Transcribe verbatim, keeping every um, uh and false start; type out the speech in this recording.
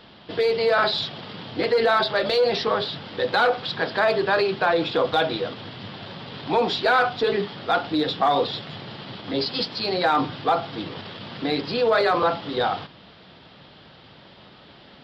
Pēdējās nedēļās vai mēnešos, bet darbs, kas gaida darītājus jau gadiem. Mums jāceļ Latvijas valsts. Mēs izcīnījām Latviju. Mēs dzīvojam Latvijā.